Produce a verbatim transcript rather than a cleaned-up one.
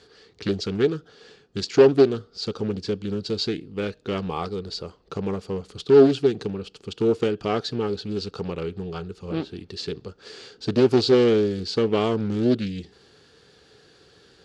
Clinton vinder. Hvis Trump vinder, så kommer de til at blive nødt til at se, hvad gør markederne så? Kommer der for, for store udsving, kommer der for store fald på aktiemarkedet osv., så kommer der jo ikke nogen renteforhøjelse mm. i december. Så derfor så, så var mødet i